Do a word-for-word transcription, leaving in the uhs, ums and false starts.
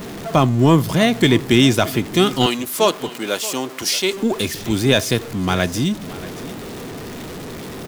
Pas moins vrai que les pays africains ont une forte population touchée ou exposée à cette maladie.